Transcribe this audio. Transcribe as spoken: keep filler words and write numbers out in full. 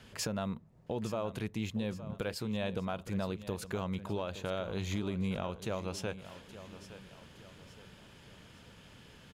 Ak sa nám o dva, o tri týždne presunie aj do Martina Liptovského, Mikuláša, Žiliny a odtiaľ zase